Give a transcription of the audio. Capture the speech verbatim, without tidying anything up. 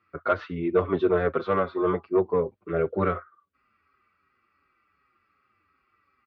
a casi dos millones de personas, si no me equivoco, una locura.